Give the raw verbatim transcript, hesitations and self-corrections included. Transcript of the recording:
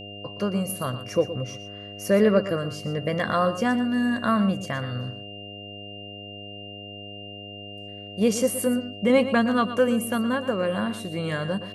Aptal insan çokmuş. Söyle bakalım şimdi beni alacaksın mı, almayacaksın mı? Yaşasın. Demek benden aptal insanlar da var ha şu dünyada.